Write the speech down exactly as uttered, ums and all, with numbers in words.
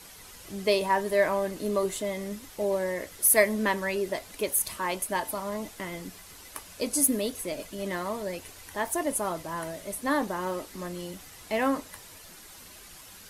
they have their own emotion or certain memory that gets tied to that song, and it just makes it, you know, like, that's what it's all about. It's not about money. I don't,